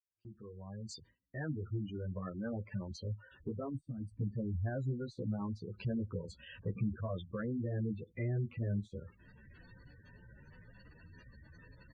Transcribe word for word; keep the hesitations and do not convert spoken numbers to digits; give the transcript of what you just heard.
Keeper Alliance, and the Hoosier Environmental Council, the dump sites contain hazardous amounts of chemicals that can cause brain damage and cancer.